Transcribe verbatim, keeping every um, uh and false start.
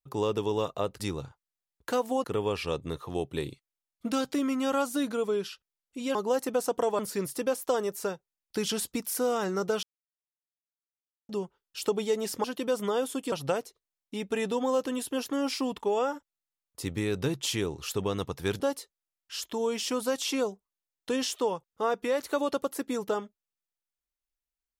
откладывала от Дила. Кого кровожадных воплей. «Да ты меня разыгрываешь! Я могла тебя сопровождать, сын с тебя станется! Ты же специально даже... чтобы я не смогла тебя знаю сути ждать, и придумал эту несмешную шутку, а?» «Тебе дать чел, чтобы она подтвердать?» «Что еще за чел? Ты что, опять кого-то подцепил там?»